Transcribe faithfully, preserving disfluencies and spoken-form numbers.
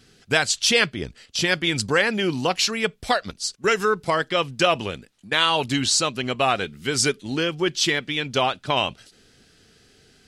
That's Champion. Champion's brand new luxury apartments. River Park of Dublin. Now do something about it. Visit live with champion dot com.